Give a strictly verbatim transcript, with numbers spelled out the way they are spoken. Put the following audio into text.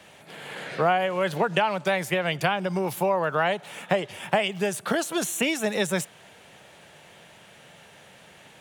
Right, we're done with Thanksgiving. Time to move forward, right? Hey, hey, this Christmas season is a